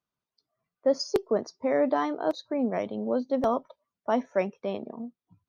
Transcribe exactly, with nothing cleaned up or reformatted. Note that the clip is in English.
The sequence paradigm of screenwriting was developed by Frank Daniel.